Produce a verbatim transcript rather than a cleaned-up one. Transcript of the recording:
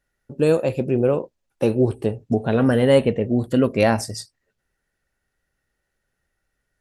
empleo es que primero te guste, buscar la manera de que te guste lo que haces.